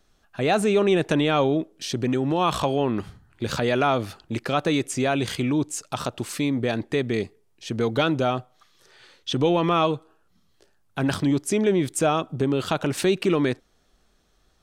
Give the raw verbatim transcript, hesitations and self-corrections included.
היה זה יוני נתניהו שבנאומו האחרון לחייליו לקראת היציאה לחילוץ החטופים באנטבה שבאוגנדה, שבו הוא אמר, אנחנו יוצאים למבצע במרחק אלפי קילומטר,